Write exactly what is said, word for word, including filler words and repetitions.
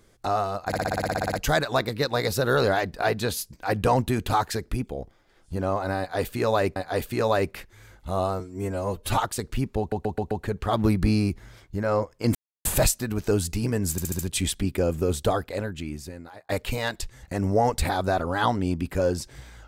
Uh, I, I, I try to, like I get, like I said earlier, I, I just, I don't do toxic people, you know, and I, I feel like, I feel like, um, you know, toxic people could probably be, you know, infested with those demons that, that you speak of, those dark energies. And I, I can't and won't have that around me because